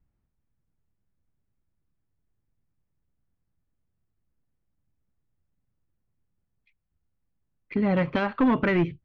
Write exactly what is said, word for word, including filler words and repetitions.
Claro, estabas como predispuesta.